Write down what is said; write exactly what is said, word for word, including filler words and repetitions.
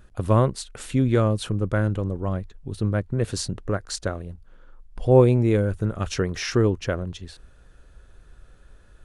Advanced a few yards from the band on the right was a magnificent black stallion, pawing the earth and uttering shrill challenges.